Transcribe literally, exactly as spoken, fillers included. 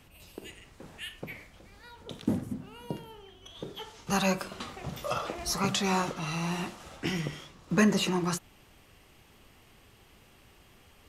Darek, słuchaj, czy ja e, będę ci mogła...